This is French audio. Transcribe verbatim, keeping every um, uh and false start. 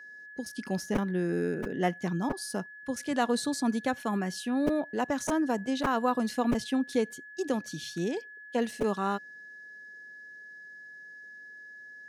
pour ce qui concerne le, l'alternance. Pour ce qui est de la ressource handicap formation, la personne va déjà avoir une formation qui est identifiée, qu'elle fera